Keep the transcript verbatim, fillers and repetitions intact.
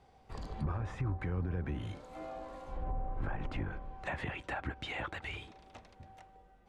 Brassée au cœur de l'abbaye. Val-Dieu, la véritable pierre d'abbaye.